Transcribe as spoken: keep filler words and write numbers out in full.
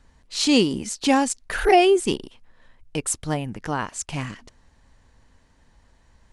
"She's just crazy," explained the glass cat.